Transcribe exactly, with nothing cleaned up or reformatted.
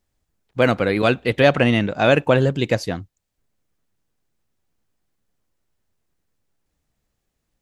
Bueno, pero igual estoy aprendiendo. A ver, ¿cuál es la explicación?